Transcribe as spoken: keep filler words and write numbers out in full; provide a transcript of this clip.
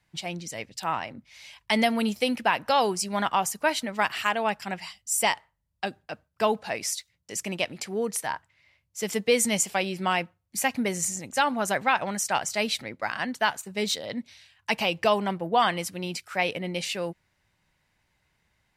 changes over time. And then when you think about goals, you want to ask the question of, right, how do I kind of set a, a goalpost that's going to get me towards that? So if the business, if I use my second business as an example, I was like, right, I want to start a stationery brand. That's the vision. Okay, goal number one is we need to create an initial